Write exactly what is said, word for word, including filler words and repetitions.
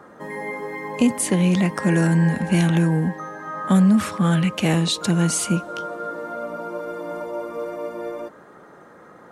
Étirez la colonne vers le haut en ouvrant la cage thoracique.